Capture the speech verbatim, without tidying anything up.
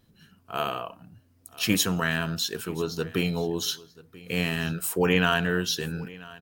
um, Chiefs and Rams, if it was the Bengals and forty-niners and